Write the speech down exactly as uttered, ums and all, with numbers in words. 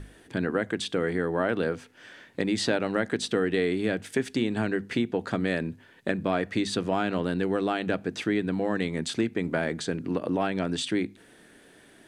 independent record store here where I live, and he said on Record Store Day he had fifteen hundred people come in and buy a piece of vinyl, and they were lined up at three in the morning in sleeping bags and l lying on the street.